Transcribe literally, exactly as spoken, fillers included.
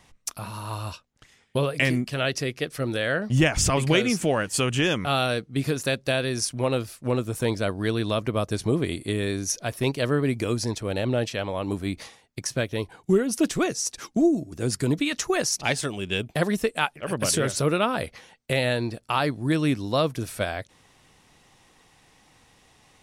Ah. Well, and, can, can I take it from there? Yes, I was because, waiting for it. So, Jim, uh, because that that is one of one of the things I really loved about this movie is I think everybody goes into an M. Night Shyamalan movie expecting, where's the twist? Ooh, there's going to be a twist. I certainly did. Everything. I, Everybody. So, yeah. so did I, and I really loved the fact